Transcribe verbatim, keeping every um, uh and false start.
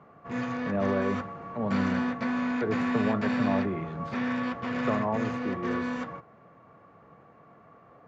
in L A, well, New York, but it's the one that's in all the Asians. It's on all the studios.